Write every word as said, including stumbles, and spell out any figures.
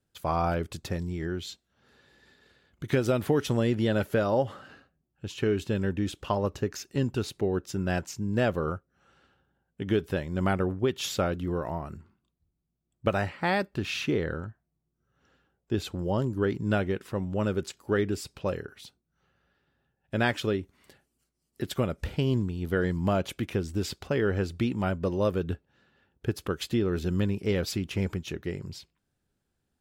five to ten years. Because unfortunately, the N F L has chosen to introduce politics into sports, and that's never a good thing, no matter which side you are on. But I had to share this one great nugget from one of its greatest players. And actually, it's going to pain me very much because this player has beat my beloved Pittsburgh Steelers in many A F C championship games.